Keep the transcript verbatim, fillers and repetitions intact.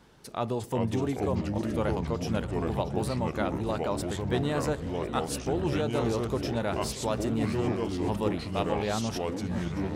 S Adolfom Ďuríkom, od ktorého Kočner kupoval pozemok a vylákal späť peniaze a spolu žiadali od Kočnera splatenie dlhu, hovorí Pavol Jánoštík.